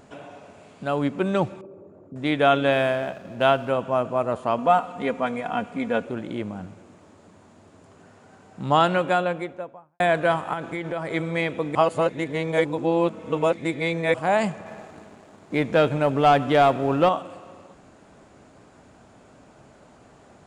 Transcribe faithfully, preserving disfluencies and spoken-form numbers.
nawi penuh di dalam dada para sahabat, dia panggil akidatul iman. Manakala kita faham ada akidah iman pergi hasad dikingai kubut, lebat dikingai hai, kita kena belajar pula